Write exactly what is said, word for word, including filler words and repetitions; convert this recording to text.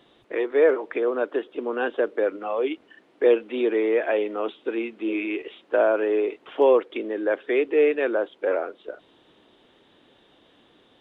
È vero che è una testimonianza per noi, per dire ai nostri di stare forti nella fede e nella speranza.